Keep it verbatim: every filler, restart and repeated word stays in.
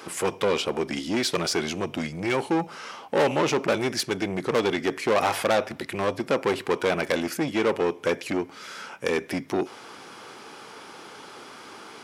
φωτός από τη Γη στον αστερισμό του Ηνίοχου, όμως ο πλανήτης με την μικρότερη και πιο αφράτη πυκνότητα που έχει ποτέ ανακαλυφθεί γύρω από τέτοιου ε, τύπου